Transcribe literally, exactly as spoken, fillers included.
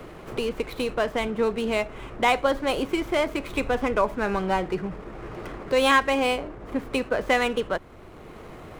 Sixty percent जो भी है। डायपर्स में इसी से सिक्सटी परसेंट ऑफ में मंगाती हूँ, तो यहाँ पे है फिफ्टी सेवेंटी परसेंट।